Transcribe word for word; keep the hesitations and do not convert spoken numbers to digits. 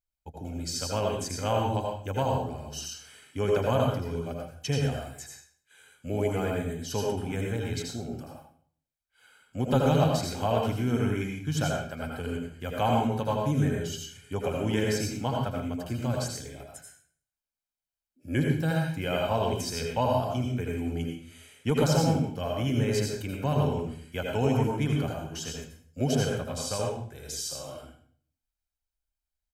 Kunnissa vallitsi rauha ja vauraus, joita vartioivat Jedit, muinainen soturien veljeskunta. Mutta galaksin halki vyöryi pysäyttämätön ja kammottava pimeys, joka nujersi mahtavimmatkin taistelijat. Nyt tähtiä hallitsee paha imperiumi, joka sammuttaa viimeisetkin valon ja toivon pilkahdukset musertavassa otteessaan.